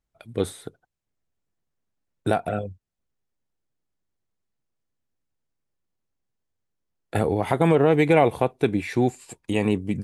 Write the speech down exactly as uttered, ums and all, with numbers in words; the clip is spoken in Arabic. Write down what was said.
بص. لا، هو حكم الراية بيجري على الخط، بيشوف يعني بي-